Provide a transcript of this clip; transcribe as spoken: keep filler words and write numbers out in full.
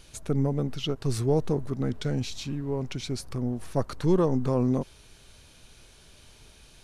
Jest ten moment, że to złoto w górnej części łączy się z tą fakturą dolną.